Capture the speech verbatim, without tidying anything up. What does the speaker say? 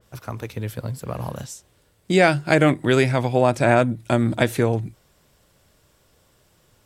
I have complicated feelings about all this. Yeah, I don't really have a whole lot to add. Um, I feel